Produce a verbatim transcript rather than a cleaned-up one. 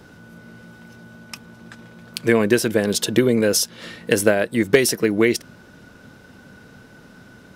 The only disadvantage to doing this is that you've basically wasted